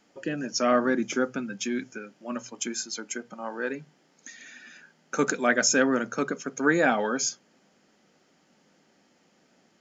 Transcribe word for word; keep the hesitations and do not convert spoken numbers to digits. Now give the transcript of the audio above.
It's already dripping. The ju the wonderful juices are dripping already. Cook it, like I said, we're going to cook it for three hours.